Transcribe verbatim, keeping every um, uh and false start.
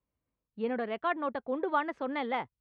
என்னோட ரெக்கார்ட் நோட்ட கொண்டு வான்னு சொன்னேன்ல.